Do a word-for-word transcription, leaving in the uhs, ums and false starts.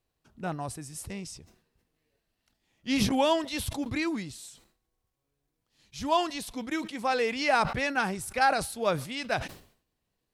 da nossa existência. E João descobriu isso. João descobriu que valeria a pena arriscar a sua vida